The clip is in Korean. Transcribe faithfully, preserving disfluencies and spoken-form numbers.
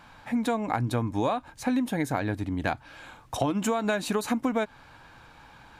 행정안전부와 산림청에서 알려드립니다. 건조한 날씨로 산불 발